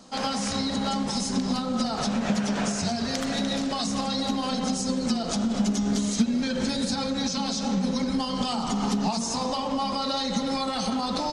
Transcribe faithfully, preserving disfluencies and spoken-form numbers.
Sıyırdan kısıtlanda, Selim'in bastayım aydısımda, sünnetin sevri şaşıp bugün manga, assalamu aleykum ve rahmetullah.